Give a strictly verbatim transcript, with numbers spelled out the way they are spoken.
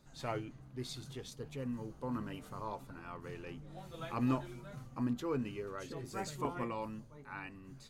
So this is just a general bonhomie for half an hour, really. I'm not. I'm enjoying the Euros because there's football on, and